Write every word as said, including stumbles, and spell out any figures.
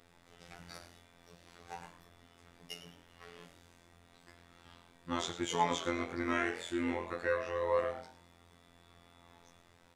Наша печеночка напоминает свиную, как я уже говорил.